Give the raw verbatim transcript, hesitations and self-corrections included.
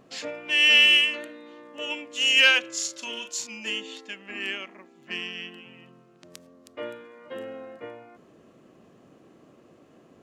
Schnee, und jetzt tut's nicht mehr weh.